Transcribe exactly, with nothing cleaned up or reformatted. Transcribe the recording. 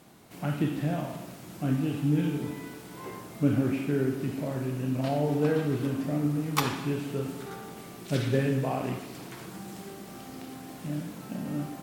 I could tell. I just knew when her spirit departed, and all there was in front of me was just a, a dead body. Yeah. Uh,